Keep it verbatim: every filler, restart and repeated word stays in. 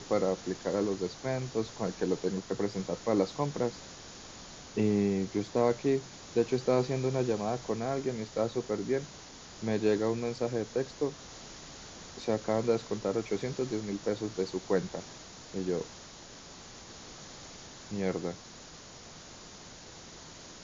para aplicar a los descuentos, con el que lo tengo que presentar para las compras. Y yo estaba aquí, de hecho estaba haciendo una llamada con alguien y estaba súper bien. Me llega un mensaje de texto, se acaban de descontar ochocientos diez mil pesos de su cuenta. Y yo, mierda.